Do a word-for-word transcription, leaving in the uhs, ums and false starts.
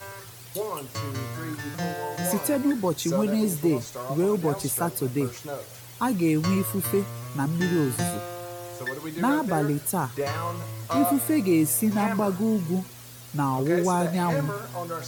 Site n'ụbọchị Wednesday ruo ụbọchị Saturday, a ga-enwe ifufe na mmiri ozuzo. N'abalị taa, ifufe ga-esi na mgbago ugwu na ọwụwa anyanwụ